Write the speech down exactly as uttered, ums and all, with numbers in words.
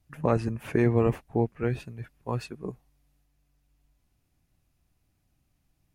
It was in favor of cooperation if possible.